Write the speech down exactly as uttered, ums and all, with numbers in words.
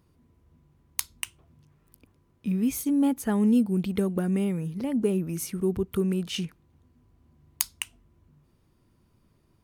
Ìrísí mẹ́ta onígun dídọ́gba mẹ́rin lẹ́gbẹ̀ẹ́ ìrísí róbótó méjì.